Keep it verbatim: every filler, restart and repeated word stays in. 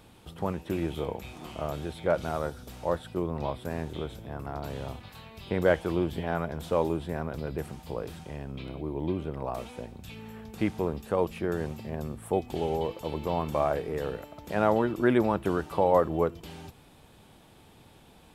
I was twenty-two years old. Uh, just gotten out of art school in Los Angeles, and I uh, came back to Louisiana and saw Louisiana in a different place, and uh, we were losing a lot of things. People and culture and, and folklore of a gone by era. And I really wanted to record what